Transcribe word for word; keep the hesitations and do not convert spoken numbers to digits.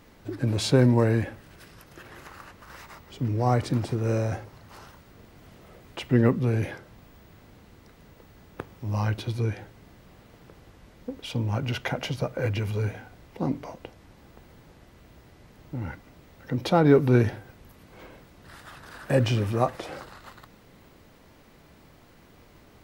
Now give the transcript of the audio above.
In the same way, some white into there to bring up the light as the sunlight just catches that edge of the plant pot. Right. I can tidy up the edges of that